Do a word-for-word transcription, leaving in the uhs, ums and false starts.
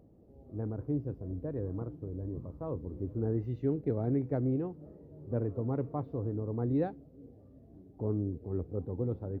la emergencia sanitaria de marzo del año pasado, porque es una decisión que va en el camino de retomar pasos de normalidad con, con los protocolos adecuados.